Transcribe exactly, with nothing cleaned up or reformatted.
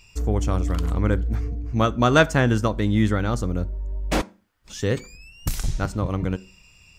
Four charges right now. I'm gonna... My, my left hand is not being used right now, so I'm gonna... Shit. That's not what I'm gonna...